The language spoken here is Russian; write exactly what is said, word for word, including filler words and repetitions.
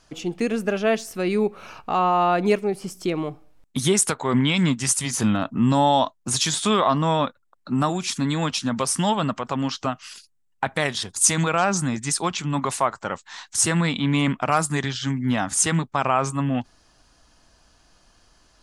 Очень ты раздражаешь свою а, нервную систему. Есть такое мнение, действительно, но зачастую оно научно не очень обосновано, потому что, опять же, все мы разные, здесь очень много факторов. Все мы имеем разный режим дня, все мы по-разному